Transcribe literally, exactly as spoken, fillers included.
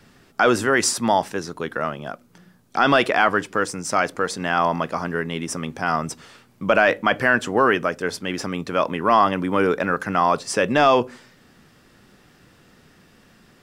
I was very small physically growing up. I'm like average person size person now. I'm like one hundred eighty something pounds. But I, my parents were worried, like there's maybe something developed me wrong, and we went to endocrinologist, said no.